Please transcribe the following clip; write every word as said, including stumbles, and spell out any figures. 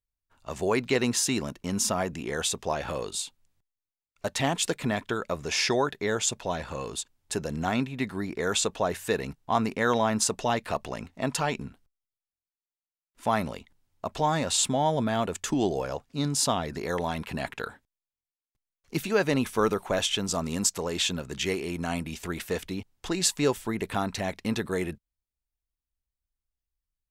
Avoid getting sealant inside the air supply hose. Attach the connector of the short air supply hose to the ninety degree air supply fitting on the airline supply coupling and tighten. Finally, apply a small amount of tool oil inside the airline connector. If you have any further questions on the installation of the J A ninety three fifty, please feel free to contact Integrated